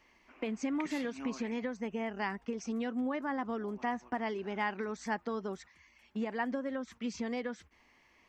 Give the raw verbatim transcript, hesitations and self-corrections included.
Pensemos en los prisioneros de guerra, que el Señor mueva la voluntad para liberarlos a todos. Y hablando de los prisioneros,